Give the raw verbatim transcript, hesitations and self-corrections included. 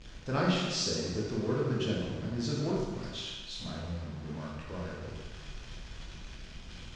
Then I should say that the word of a gentleman isn't worth much, smiling remarked Briarwood.